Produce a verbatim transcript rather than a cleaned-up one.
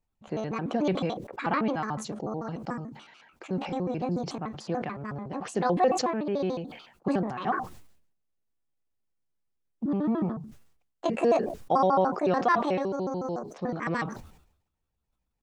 그 남편이 이렇게 바람이 나가지고 했던 그 배우 이름이 잘 기억이 안 나는데 혹시 러브스토리 보셨나요? 음. 그, 그, 어, 그 여자 배우 분 아마